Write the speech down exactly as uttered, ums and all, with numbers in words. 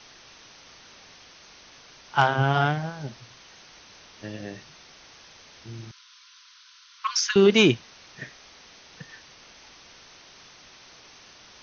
อา เออ อืม ต้องซื้อดิ